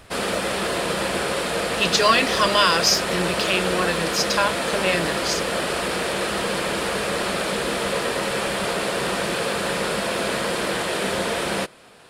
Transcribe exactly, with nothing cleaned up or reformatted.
He joined Hamas and became one of its top commanders.